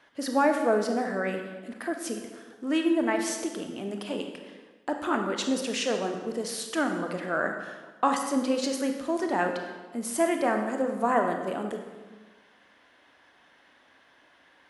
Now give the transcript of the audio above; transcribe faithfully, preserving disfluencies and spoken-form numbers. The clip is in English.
His wife rose in a hurry and curtsied, leaving the knife sticking in the cake, upon which Mister Sherwin, with a stern look at her, ostentatiously pulled it out and set it down rather violently on the